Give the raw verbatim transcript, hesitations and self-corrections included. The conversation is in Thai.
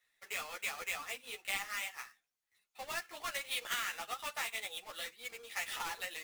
เดี๋ยวเดี๋ยวเดี๋ยวให้ทีมแก้ให้ค่ะเพราะว่าทุกคนในทีมอ่านแล้วก็เข้าใจกันอย่างนี้หมดเลยพี่ไม่มีใครค้านเลยเลย